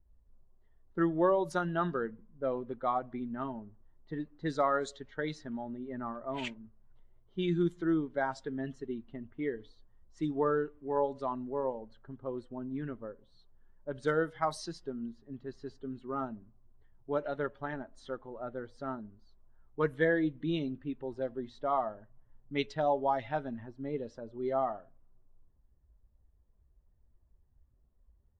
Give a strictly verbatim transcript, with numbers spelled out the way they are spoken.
Through worlds unnumbered, though the God be known, 'tis ours to trace him only in our own. He who through vast immensity can pierce, see wor- worlds on worlds compose one universe. Observe how systems into systems run, what other planets circle other suns, what varied being peoples every star, may tell why heaven has made us as we are.